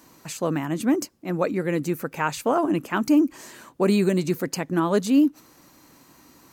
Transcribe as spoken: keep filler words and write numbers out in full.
cash flow management and what you're going to do for cash flow and accounting. What are you going to do for technology?